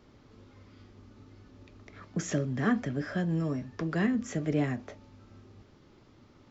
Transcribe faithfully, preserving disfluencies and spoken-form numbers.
у солдата выходной пугаются в ряд